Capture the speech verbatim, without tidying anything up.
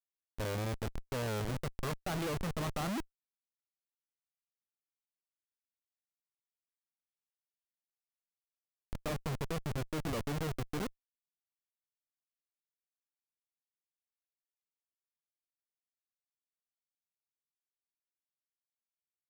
انت اتفرجت عليه اصلا؟ سمعت عنه؟ انت اصلا فتحت سلسله الافنجرز وكده؟